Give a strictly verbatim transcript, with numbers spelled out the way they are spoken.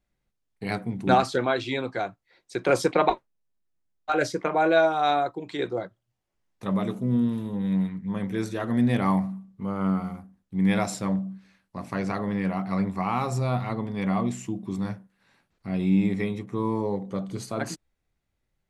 Ferra com tudo. Nossa, eu imagino, cara. Você, tra você, trabalha, você trabalha com o quê, Eduardo? Trabalho com uma empresa de água mineral, uma mineração. Ela faz água mineral, ela envasa água mineral e sucos, né? Aí vende para todo o estado de